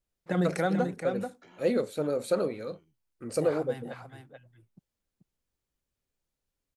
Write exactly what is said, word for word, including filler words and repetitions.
تعمل الكلام ده الكلام ده ايوه في سنه في ثانوي اه من سنه يا اولى حبايبي يا كمان. حبايب قلبي.